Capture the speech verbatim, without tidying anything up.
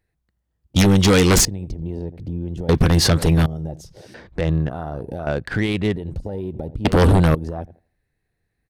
Do you enjoy listening to music? Do you enjoy putting something on that's been uh, uh, created and played by people who know exactly